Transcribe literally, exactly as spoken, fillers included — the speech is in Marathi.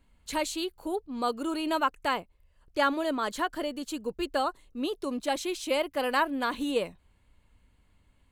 माझ्याशी खूप मग्रुरीनं वागताय, त्यामुळे माझ्या खरेदीची गुपितं मी तुमच्याशी शेअर करणार नाहीये.